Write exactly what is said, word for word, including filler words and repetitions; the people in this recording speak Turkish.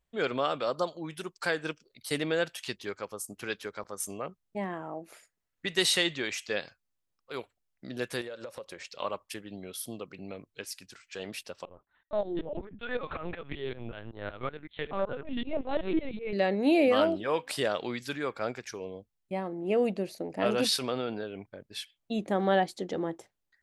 Bilmiyorum abi. Adam uydurup kaydırıp kelimeler tüketiyor kafasını, türetiyor kafasından. Ya of. Bir de şey diyor işte. Yok, millete ya laf atıyor işte. Arapça bilmiyorsun da bilmem eski Türkçeymiş de falan. Allah, uyduruyor kanka bir yerinden ya. Böyle bir kelimeler. Abi niye var öyle şeyler? Niye Lan ya? yok ya, uyduruyor kanka çoğunu. Ya niye uydursun kanki? Araştırmanı öneririm kardeşim. İyi tamam araştıracağım hadi.